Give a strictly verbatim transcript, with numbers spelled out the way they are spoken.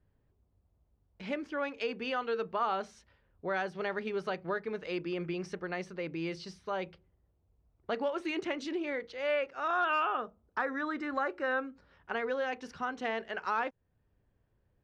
him throwing A B under the bus, whereas whenever he was, like, working with A B and being super nice with A B, it's just, like, like, what was the intention here? Jake, oh, I really do like him, and I really liked his content, and I